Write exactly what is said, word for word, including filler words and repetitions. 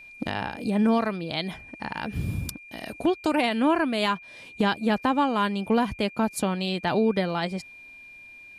ää, ja normien, ää, kulttuureja ja normeja ja, ja tavallaan niin kuin lähtee katsoa niitä uudenlaisista